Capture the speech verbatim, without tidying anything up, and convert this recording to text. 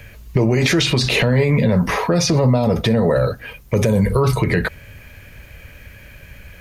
The waitress was carrying an impressive amount of dinnerware, but then an earthquake occurred.